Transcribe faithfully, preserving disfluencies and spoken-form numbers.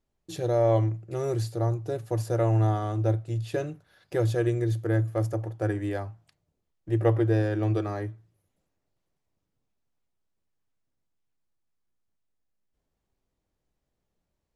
c'era non un ristorante, forse era una dark kitchen che faceva l'English breakfast a portare via, lì proprio del London Eye.